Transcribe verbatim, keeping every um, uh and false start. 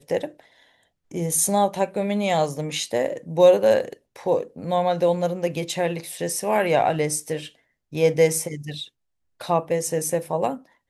defterim. E, sınav takvimini yazdım işte. Bu arada pu- normalde onların da geçerlilik süresi var ya, ALES'tir, Y D S'dir, K P S S falan.